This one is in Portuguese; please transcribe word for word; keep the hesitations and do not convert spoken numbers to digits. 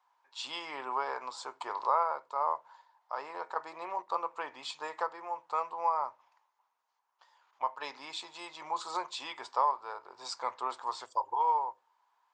tiro, é não sei o que lá e tal. Aí eu acabei nem montando a playlist, daí acabei montando uma, uma playlist de, de músicas antigas, tal, desses cantores que você falou.